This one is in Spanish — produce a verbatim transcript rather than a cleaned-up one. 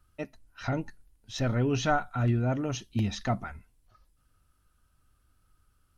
Ed Hank se rehúsa a ayudarlos y escapan.